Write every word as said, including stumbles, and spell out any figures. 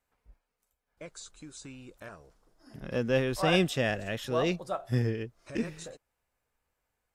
X Q C L. Uh, the same right. chat, actually. Well, what's up?